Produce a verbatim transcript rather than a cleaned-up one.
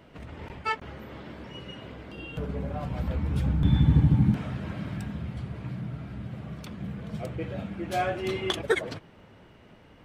पिताजी